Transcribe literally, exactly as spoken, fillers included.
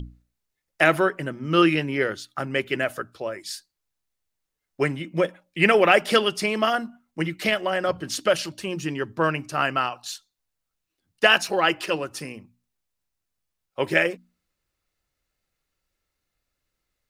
Ever in a million years on making effort plays. When you when you know what I kill a team on? When you can't line up in special teams and you're burning timeouts. That's where I kill a team. Okay?